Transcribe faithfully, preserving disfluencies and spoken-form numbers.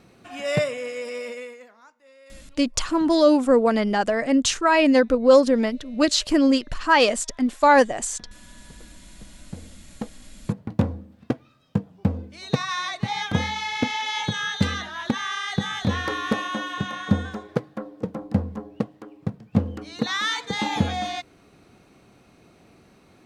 They tumble over one another and try in their bewilderment which can leap highest and farthest.